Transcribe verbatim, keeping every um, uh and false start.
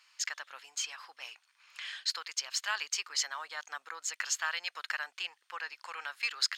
Skata provincija Hubei. Stotици Австралици кои се наоѓаат на брод за крстарење под карантин поради коронавирус